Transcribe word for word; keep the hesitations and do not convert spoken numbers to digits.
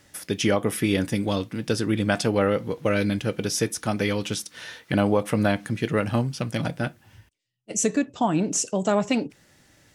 the geography and think, well, does it really matter where where an interpreter sits? Can't they all just, you know, work from their computer at home, something like that? It's a good point, although I think